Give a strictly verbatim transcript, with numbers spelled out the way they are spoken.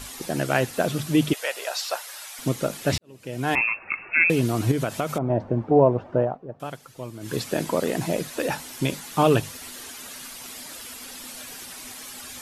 mitä ne väittää susta Wikipediassa. Mutta tässä lukee näin. Siinä on hyvä takamiesten puolustaja ja tarkka kolmen pisteen korien heittäjä. Niin alle